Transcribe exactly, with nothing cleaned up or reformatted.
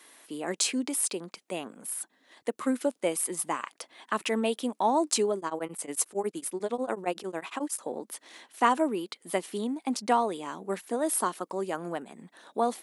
are two distinct things. The proof of this is that, after making all due allowances for these little irregular households, Favourite, Zéphine, and Dahlia were philosophical young women, while